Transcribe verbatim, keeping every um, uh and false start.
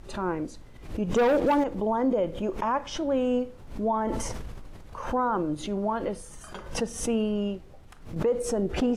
times. You don't want it blended. You actually want crumbs. You want to see bits and pieces